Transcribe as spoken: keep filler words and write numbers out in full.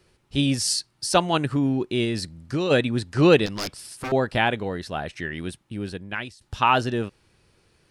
He's someone who is good. He was good in like four categories last year. He was he was a nice, positive